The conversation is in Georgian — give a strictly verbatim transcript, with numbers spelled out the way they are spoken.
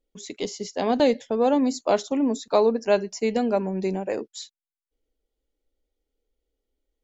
მუსიკის სისტემა და ითვლება, რომ ის სპარსული მუსიკალური ტრადიციიდან გამომდინარეობს.